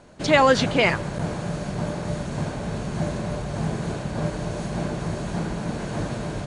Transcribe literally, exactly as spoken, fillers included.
Tail as you can.